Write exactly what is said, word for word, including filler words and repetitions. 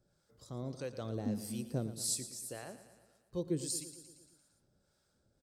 prendre dans la vie comme succès pour que je suis